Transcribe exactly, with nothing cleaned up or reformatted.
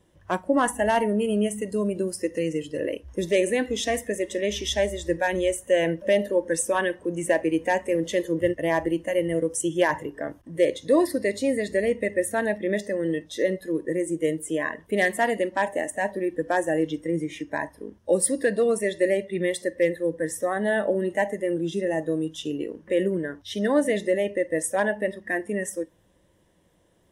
Acum salariul minim este două mii două sute treizeci de lei. Deci, de exemplu, șaisprezece lei și șaizeci de bani este pentru o persoană cu dizabilitate în centrul de reabilitare neuropsihiatrică. Deci, două sute cincizeci de lei pe persoană primește un centru rezidențial. Finanțare din partea statului pe baza legii treizeci și patru. o sută douăzeci de lei primește pentru o persoană o unitate de îngrijire la domiciliu, pe lună. Și nouăzeci de lei pe persoană pentru cantină socială.